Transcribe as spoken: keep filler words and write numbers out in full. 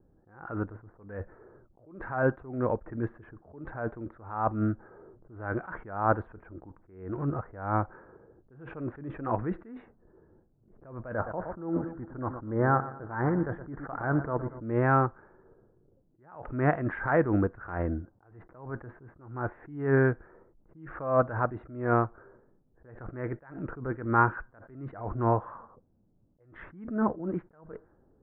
Ja, also das ist so eine Grundhaltung, eine optimistische Grundhaltung zu haben, zu sagen, ach ja, das wird schon gut gehen und ach ja, das ist schon, finde ich schon auch wichtig. Ich glaube, bei der Hoffnung spielt so noch mehr rein, da spielt vor allem, glaube ich, mehr, ja, auch mehr Entscheidung mit rein. Also ich glaube, das ist nochmal viel tiefer, da habe ich mir vielleicht auch mehr Gedanken drüber gemacht, da bin ich auch noch entschiedener und ich glaube,